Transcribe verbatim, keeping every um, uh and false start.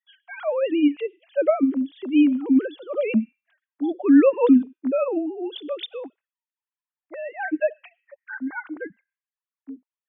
حوالي ست سبع ممثلين هم صغيرين وكلهم بقوا بص بصوا. يعني عندك عندك